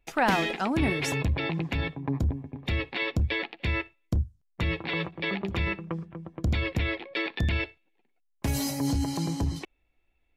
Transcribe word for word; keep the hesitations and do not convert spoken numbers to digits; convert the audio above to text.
Proud owners.